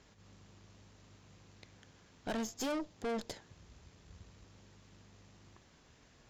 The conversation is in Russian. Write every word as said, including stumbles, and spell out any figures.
раздел пульт